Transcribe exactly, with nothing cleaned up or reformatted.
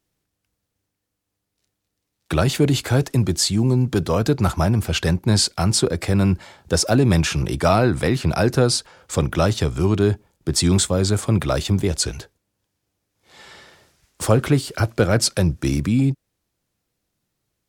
Gleichwürdigkeit in Beziehungen bedeutet nach meinem Verständnis anzuerkennen, dass alle Menschen, egal welchen Alters, von gleicher Würde bzw. von gleichem Wert sind. Folglich hat bereits ein Baby